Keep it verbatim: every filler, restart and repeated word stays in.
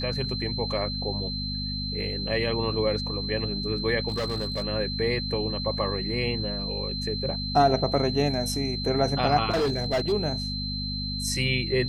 cada cierto tiempo acá como en, hay algunos lugares colombianos, entonces voy a comprarme una empanada de peto, una papa rellena o etcétera. Ah, la papa rellena, sí, pero las empanadas, Ajá. ¿cuáles? Las bayunas. Sí, eh,